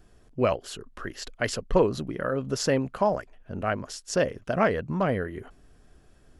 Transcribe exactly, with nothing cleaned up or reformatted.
Well, Sir Priest, I suppose we are of the same calling, and I must say that I admire you.